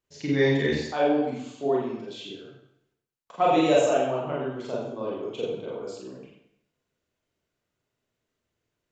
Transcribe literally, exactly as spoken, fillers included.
Ski Rangers? I will be forty this year. Probably, yes, I'm one hundred percent familiar with Shenandoah Whiskey Ranger.